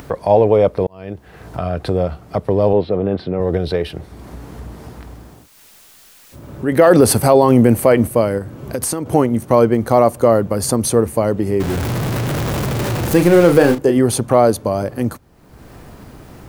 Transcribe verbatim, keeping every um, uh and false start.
all the way up the line uh, to the upper levels of an incident organization. Regardless of how long you've been fighting fire, at some point you've probably been caught off guard by some sort of fire behavior. Think of an event that you were surprised by and